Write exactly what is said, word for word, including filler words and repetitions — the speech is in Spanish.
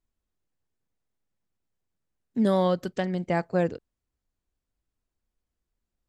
No, totalmente de acuerdo.